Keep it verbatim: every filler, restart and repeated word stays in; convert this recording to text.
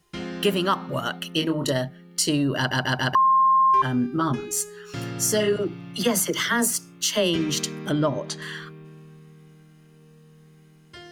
giving up work in order to uh, uh, uh, um, mums. So yes, it has changed a lot.